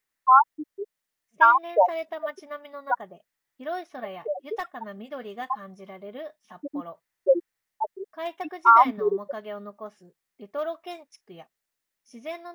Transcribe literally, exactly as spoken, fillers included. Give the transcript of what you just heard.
洗練された街並みの中で、広い空や豊かな緑が感じられる札幌。開拓時代の面影を残すレトロ建築や自然の